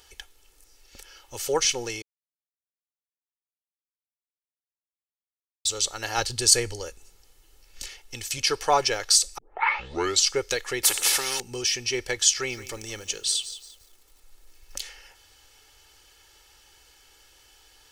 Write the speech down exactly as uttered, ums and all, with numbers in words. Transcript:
Unfortunately, and I had to disable it. In future projects, I wrote a script that creates a true motion JPEG stream from the images.